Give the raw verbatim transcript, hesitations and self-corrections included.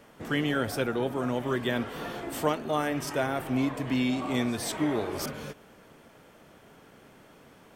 Premier has said it over and over again, frontline staff need to be in the schools.